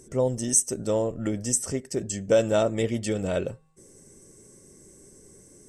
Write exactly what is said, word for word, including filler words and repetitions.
Plandiste dans le district du Banat méridional.